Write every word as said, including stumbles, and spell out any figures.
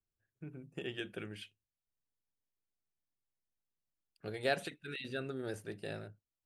diye getirmiş. Bakın gerçekten heyecanlı bir meslek yani.